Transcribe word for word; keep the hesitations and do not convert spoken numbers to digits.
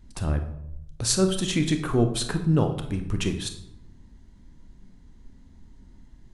Type: a substituted corpse could not be produced.